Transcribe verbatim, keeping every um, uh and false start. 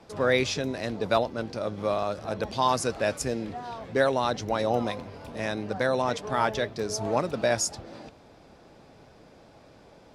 Exploration and development of uh, a deposit that's in Bear Lodge, Wyoming. And the Bear Lodge project is one of the best